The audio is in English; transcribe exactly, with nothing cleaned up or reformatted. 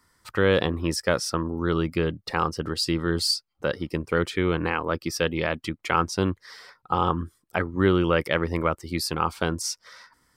after it, and he's got some really good, talented receivers that he can throw to. And now, like you said, you add Duke Johnson. Um, I really like everything about the Houston offense.